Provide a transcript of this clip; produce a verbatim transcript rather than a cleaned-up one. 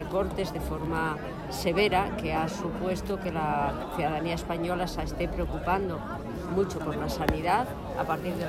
Recortes de forma severa que ha supuesto que la ciudadanía española se esté preocupando mucho por la sanidad a partir de